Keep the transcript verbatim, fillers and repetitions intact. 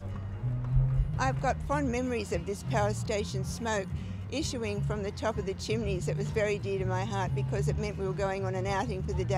I've got fond memories of this power station smoke issuing from the top of the chimneys. It was very dear to my heart because it meant we were going on an outing for the day.